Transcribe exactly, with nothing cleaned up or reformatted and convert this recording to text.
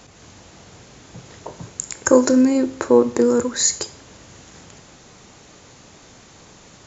колдуны по белорусски